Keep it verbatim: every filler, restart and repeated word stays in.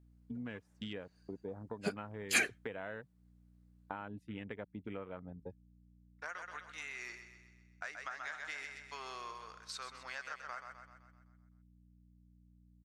inmersivas, porque te dejan con ganas de esperar al siguiente capítulo realmente. Claro, porque hay mangas que tipo son muy atrapantes.